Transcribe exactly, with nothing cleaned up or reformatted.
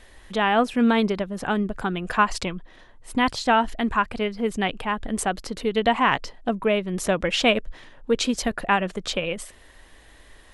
Giles, reminded of his unbecoming costume, snatched off and pocketed his nightcap and substituted a hat, of grave and sober shape, which he took out of the chaise.